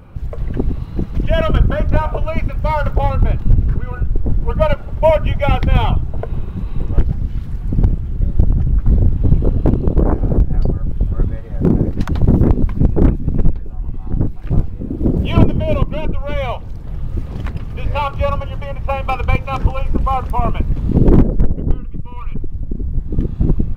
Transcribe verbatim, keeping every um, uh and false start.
Gentlemen, Baytown Police and Fire Department, we were, we're going to board you guys now. You in the middle, grab the rail. This time, gentlemen, you're being detained by the Baytown Police and Fire Department. Prepare to be boarded.